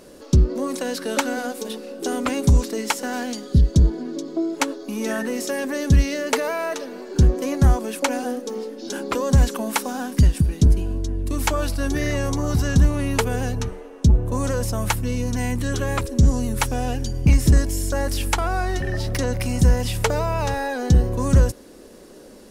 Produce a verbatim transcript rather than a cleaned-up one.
Muitas garrafas também curtem saias, e andem sempre embriagada. Tem novas pratas, todas com facas para ti. Tu foste a minha musa do inverno, coração frio nem derrete no inferno. E se te satisfaz, que quiseres faz.